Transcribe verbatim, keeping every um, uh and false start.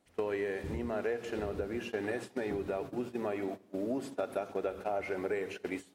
što je njima rečeno da više ne smeju da uzimaju u usta, tako da kažem, reč Hristovu.